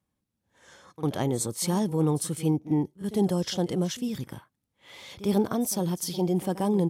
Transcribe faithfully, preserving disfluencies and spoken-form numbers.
Und eine Sozialwohnung zu finden, wird in Deutschland immer schwieriger. Deren Anzahl hat sich in den vergangenen